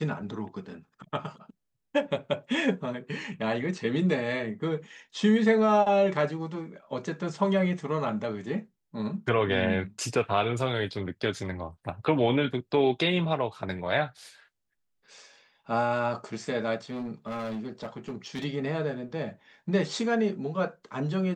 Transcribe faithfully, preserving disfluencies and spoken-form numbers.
안 들어오거든. 야, 이거 재밌네. 그 취미생활 가지고도 어쨌든 성향이 드러난다, 그지? 응? 그러게, 음. 진짜 다른 성향이 좀 느껴지는 것 같다. 그럼 오늘도 또 게임하러 가는 거야? 아, 글쎄, 나 지금, 아, 이거 자꾸 좀 줄이긴 해야 되는데, 근데 시간이 뭔가 안정해